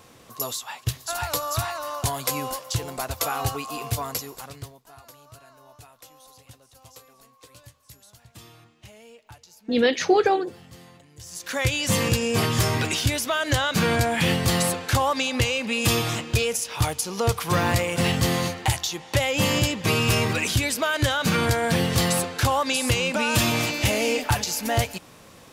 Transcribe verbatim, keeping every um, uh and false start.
Blow swag, swag, swag on you. Chillin' by the fire, we eatin' fondue. I don't know about me, but I know about you. So say hello to Falsetto in three, two, swag. Hey, I just 你们初中 This is crazy, but here's my number. So call me maybe. It's hard to look right at your baby, but here's my number. So call me maybe. Hey, I just met you.